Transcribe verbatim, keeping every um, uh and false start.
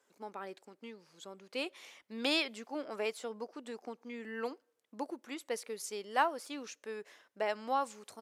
uniquement parler de contenu, vous vous en doutez. Mais du coup, on va être sur beaucoup de contenu long, beaucoup plus, parce que c'est là aussi où je peux, bah, moi, vous transmettre